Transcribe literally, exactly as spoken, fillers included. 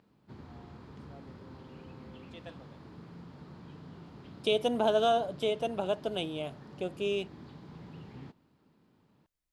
चेतन भगत चेतन भगत चेतन भगत तो नहीं है क्योंकि